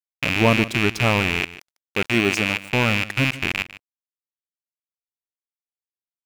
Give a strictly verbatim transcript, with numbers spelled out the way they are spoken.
and wanted to retaliate, but he was in a foreign country.